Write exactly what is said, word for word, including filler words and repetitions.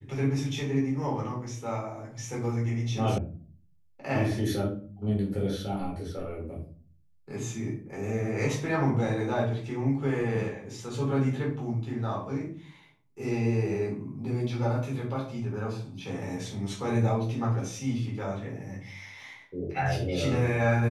Potrebbe succedere di nuovo, no? Questa, questa cosa che dicevi. Ah, sì, Eh, sì, sarebbe molto interessante, sarebbe. eh sì, eh, e speriamo bene, dai, perché comunque sta sopra di tre punti il Napoli e deve giocare altre tre partite, però cioè, sono squadre da ultima classifica, cè, Sì, è è vero. difficile